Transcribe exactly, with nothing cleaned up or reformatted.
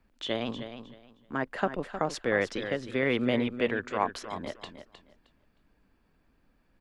Jane, my cup of prosperity has very many bitter drops in it.